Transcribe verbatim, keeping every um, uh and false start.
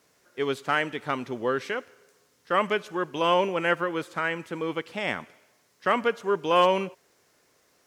it was time to come to worship. Trumpets were blown whenever it was time to move a camp. Trumpets were blown